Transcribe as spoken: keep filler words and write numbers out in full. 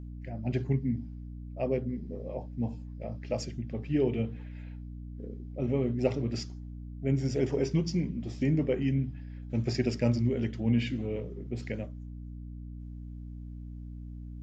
ja, manche Kunden arbeiten auch noch ja, klassisch mit Papier oder, also wie gesagt, aber das, wenn sie das L V S nutzen, und das sehen wir bei Ihnen, dann passiert das Ganze nur elektronisch über, über Scanner.